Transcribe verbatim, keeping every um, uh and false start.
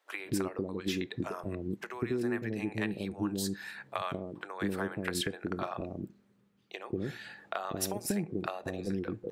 creates a lot of cool shit um, tutorials and everything, and he wants uh, to know if I'm interested in um, you know uh, sponsoring uh, the newsletter.